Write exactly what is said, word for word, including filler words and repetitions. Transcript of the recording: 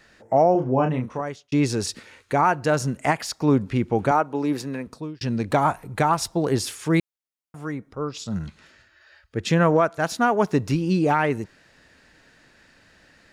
all one in Christ Jesus. God doesn't exclude people. God believes in inclusion. The go- gospel is free to every person. But you know what? That's not what the D E I... The